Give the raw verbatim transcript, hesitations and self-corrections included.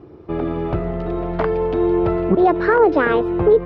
We apologize. We